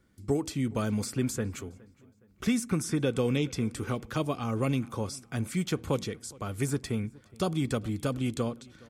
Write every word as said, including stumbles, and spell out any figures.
Brought to you by Muslim Central. Please consider donating to help cover our running costs and future projects by visiting w w w dot